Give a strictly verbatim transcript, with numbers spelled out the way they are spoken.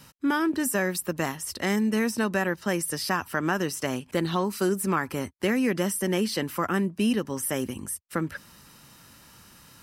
Mom deserves the best, and there's no better place to shop for Mother's Day than Whole Foods Market. They're your destination for unbeatable savings. From